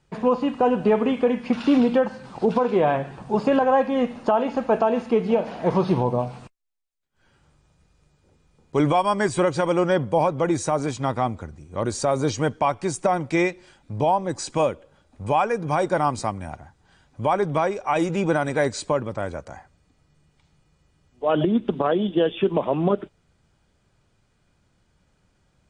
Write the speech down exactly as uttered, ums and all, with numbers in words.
Explosive का जो debris करीब पचास मीटर ऊपर गया है, उससे लग रहा है कि चालीस से पैंतालीस केजी एक्सप्लोसिव होगा। पुलवामा में सुरक्षा बलों ने बहुत बड़ी साजिश नाकाम कर दी और इस साजिश में पाकिस्तान के बॉम्ब एक्सपर्ट वालिद भाई का नाम सामने आ रहा है। वालिद भाई आईडी बनाने का एक्सपर्ट बताया जाता है। वालिद भाई जैश ए मोहम्मद